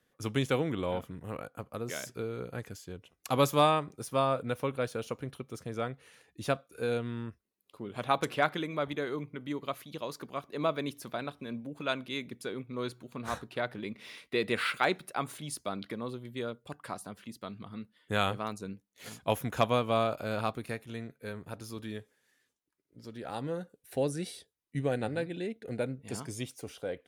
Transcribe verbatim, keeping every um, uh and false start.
So bin ich da rumgelaufen. Ja. Hab alles äh, einkassiert. Aber es war, es war ein erfolgreicher Shopping-Trip, das kann ich sagen. Ich hab, ähm, Cool. Hat Harpe Kerkeling mal wieder irgendeine Biografie rausgebracht? Immer wenn ich zu Weihnachten in den Buchladen gehe, gibt es ja irgendein neues Buch von Harpe Kerkeling. Der, der schreibt am Fließband, genauso wie wir Podcast am Fließband machen. Ja. Der Wahnsinn. Auf dem Cover war äh, Harpe Kerkeling, äh, hatte so die, so die Arme vor sich übereinander gelegt und dann ja. das Gesicht so schräg